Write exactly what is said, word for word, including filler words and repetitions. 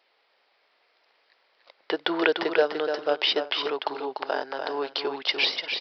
ты дура ты говно ты вообще дура глупая на двойке учишься.